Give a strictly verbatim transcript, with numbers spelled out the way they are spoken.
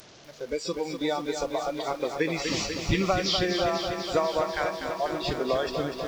Verbesserungen, wir haben das aber angebracht, das wenigstens Hinweisschilder, Sauberkeit, ordentliche Beleuchtung.